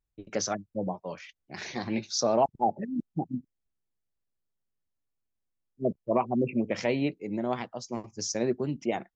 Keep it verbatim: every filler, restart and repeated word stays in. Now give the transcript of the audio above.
في كاس العالم ألفين وأربعتاشر يعني بصراحه، أنا بصراحه مش متخيل ان انا واحد اصلا في السنه دي كنت يعني